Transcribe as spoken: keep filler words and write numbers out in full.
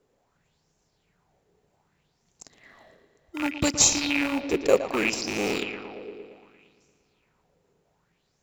ну почему ты такой злой